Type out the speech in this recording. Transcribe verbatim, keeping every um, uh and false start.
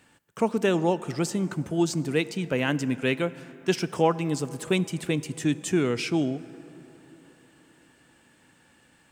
Crocodile Rock was written, composed and directed by Andy McGregor. This recording is of the twenty twenty-two tour show